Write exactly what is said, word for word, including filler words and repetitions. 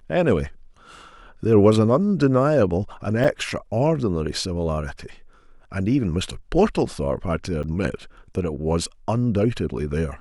Anyway, there was an undeniable and extraordinary similarity, and even Mister Portlethorpe had to admit that it was undoubtedly there.